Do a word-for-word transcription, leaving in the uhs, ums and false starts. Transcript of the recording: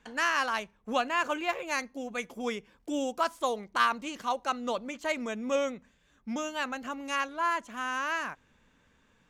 หน้าอะไรหัวหน้าเขาเรียกให้งานกูไปคุยกูก็ส่งตามที่เขากำหนดไม่ใช่เหมือนมึงมึงอ่ะมันทำงานล่าช้า